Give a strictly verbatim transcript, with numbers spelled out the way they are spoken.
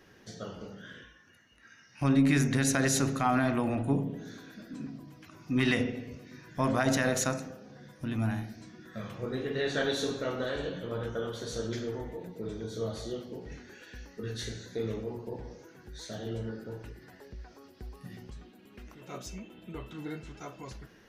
होली की ढेर सारी शुभकामनाएं लोगों को मिले और भाईचारे के साथ होली मनाएं। होली की ढेर सारी शुभकामनाएं हमारे तरफ से सभी लोगों को, पूरे देशवासियों को, पूरे क्षेत्र के लोगों को, सारे लोगों को। Pratap Singh, doctor Virendra Pratap hospital.